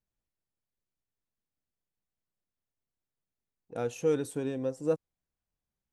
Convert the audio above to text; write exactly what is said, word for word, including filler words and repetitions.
Ya şöyle söyleyeyim ben size.